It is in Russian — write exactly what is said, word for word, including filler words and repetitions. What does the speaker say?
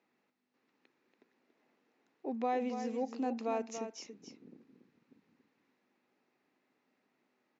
убавить звук на двадцать